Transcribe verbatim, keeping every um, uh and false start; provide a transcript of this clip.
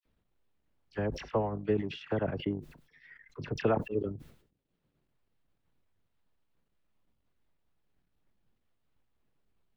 لعبت طبعًا بيلي في الشارع أكيد، كنت بتلعب إيه بقى؟